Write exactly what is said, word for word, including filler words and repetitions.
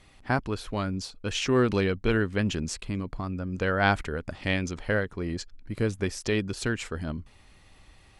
Hapless ones, assuredly a bitter vengeance came upon them thereafter at the hands of Heracles, because they stayed the search for him.